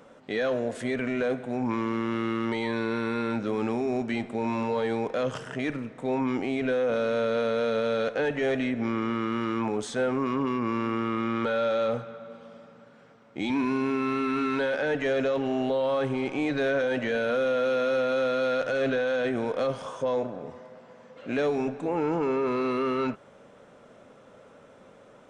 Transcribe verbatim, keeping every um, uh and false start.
يغفر لكم من ذنوبكم ويؤخركم إلى أجل مسمى إن أجل الله إذا جاء لا يؤخر لو كنت